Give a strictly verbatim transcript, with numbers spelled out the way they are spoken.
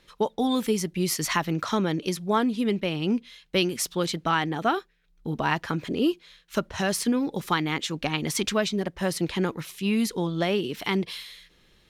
What all of these abuses have in common is one human being being exploited by another or by a company for personal or financial gain, a situation that a person cannot refuse or leave. And